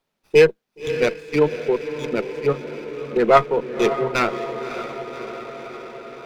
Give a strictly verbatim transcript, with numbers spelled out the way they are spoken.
Ser inmersión por inmersión debajo de una